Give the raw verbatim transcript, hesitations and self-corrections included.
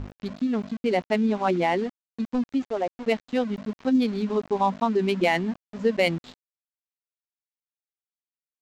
puis qu'ils ont quitté la famille royale, y compris sur la couverture du tout premier livre pour enfants de Meghan, The Bench.